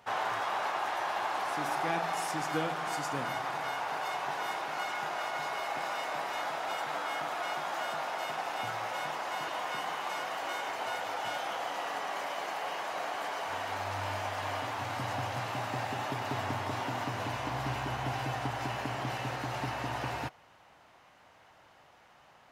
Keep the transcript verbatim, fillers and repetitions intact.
six quatre, six deux, six neuf.